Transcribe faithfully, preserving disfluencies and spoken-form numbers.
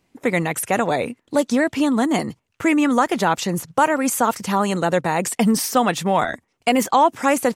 for your next getaway. Like European linen, premium luggage options, buttery soft Italian leather bags, and so much more. And is all priced at